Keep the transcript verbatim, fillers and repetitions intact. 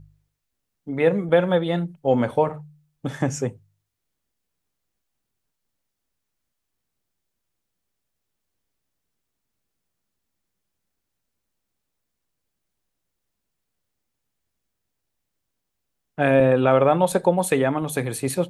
Ver- verme bien o mejor. Sí. Eh, la verdad no sé cómo se llaman los ejercicios,